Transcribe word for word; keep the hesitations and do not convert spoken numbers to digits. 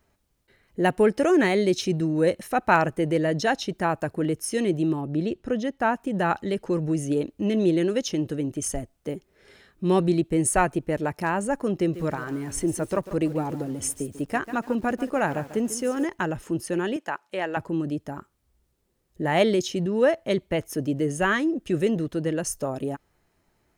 La poltrona L C due fa parte della già citata collezione di mobili progettati da Le Corbusier nel millenovecentoventisette. Mobili pensati per la casa contemporanea, senza troppo riguardo all'estetica, ma con particolare attenzione alla funzionalità e alla comodità. La L C due è il pezzo di design più venduto della storia.